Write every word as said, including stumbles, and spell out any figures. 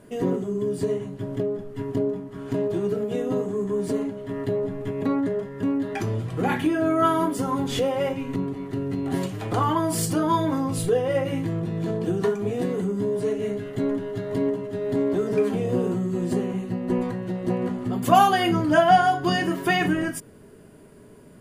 Music, do the music. Rock your arms on shade, on a stone spade. Do the music, do the music. I'm falling in love with a favorite.